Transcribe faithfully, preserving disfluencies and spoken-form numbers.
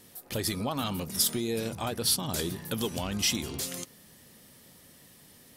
placing one arm of the spear either side of the wine shield.